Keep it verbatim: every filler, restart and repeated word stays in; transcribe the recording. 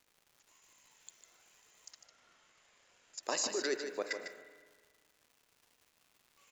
Спасибо, Джетик, большое.